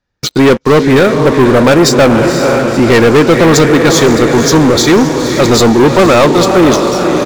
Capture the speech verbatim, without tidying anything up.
Indústria pròpia de programari estàndard i gairebé totes les aplicacions de consum massiu es desenvolupen a altres països.